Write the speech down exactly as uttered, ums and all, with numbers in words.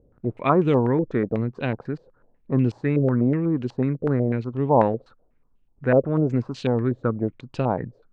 if either rotate on its axis in the same or nearly the same plane as it revolves, that one is necessarily subject to tides.